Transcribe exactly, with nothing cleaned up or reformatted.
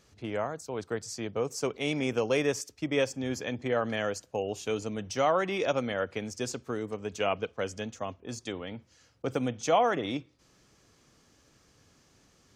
P R. It's always great to see you both. So, Amy, the latest P B S News N P R Marist poll shows a majority of Americans disapprove of the job that President Trump is doing, with a majority